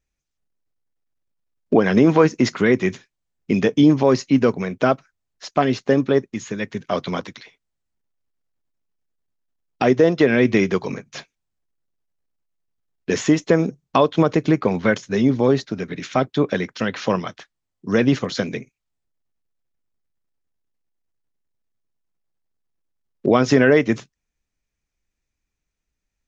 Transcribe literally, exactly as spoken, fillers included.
When an invoice is created, in the Invoice eDocument tab, Spanish template is selected automatically. I then generate the eDocument. The system automatically converts the invoice to the Verifactu electronic format, ready for sending. Once generated,